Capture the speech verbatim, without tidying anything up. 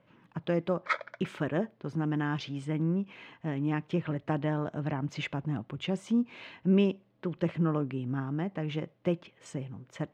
A to je to I F R, to znamená řízení nějak těch letadel v rámci špatného počasí. My tu technologii máme, takže teď se jenom